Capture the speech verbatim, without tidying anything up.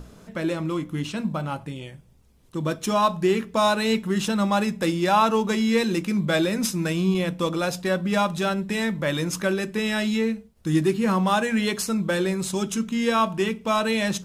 पहले हम लोग इक्वेशन बनाते हैं। तो बच्चों आप देख पा रहे हैं इक्वेशन हमारी तैयार हो गई है, लेकिन बैलेंस नहीं है। तो अगला स्टेप भी आप जानते हैं, बैलेंस कर लेते हैं। आइए, तो ये देखिए हमारी रिएक्शन बैलेंस हो चुकी है। आप देख पा रहे हैं